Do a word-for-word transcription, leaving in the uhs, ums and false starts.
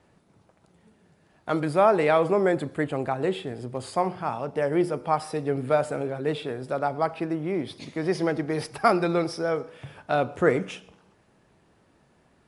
And bizarrely, I was not meant to preach on Galatians, but somehow there is a passage and verse in Galatians that I've actually used, because this is meant to be a standalone uh, preach.